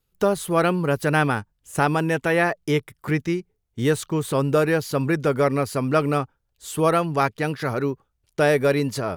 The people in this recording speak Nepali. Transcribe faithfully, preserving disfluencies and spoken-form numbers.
त स्वरम् रचनामा सामान्यतया एक कृति यसको सौन्दर्य समृद्ध गर्न संलग्न स्वरम् वाक्यांशहरू तय गरिन्छ।